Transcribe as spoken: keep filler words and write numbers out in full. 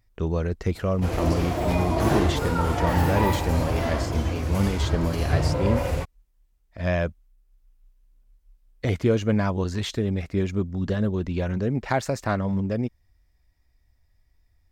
دوباره تکرار میکنم، ما یک موجود اجتماعی، جانور اجتماعی هستیم، حیوان اجتماعی هستیم، احتیاج به نوازش داریم، احتیاج به بودن با دیگران داریم. ترس از تنها موندن